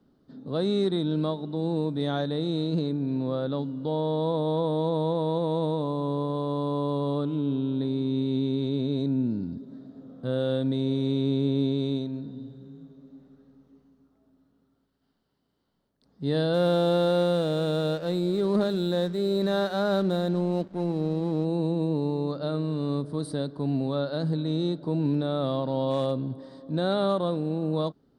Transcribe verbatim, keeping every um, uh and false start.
غير المغضوب عليهم ولا الضالين آمين. يا أيها الذين آمنوا قوا أنفسكم وأهليكم نارا نارا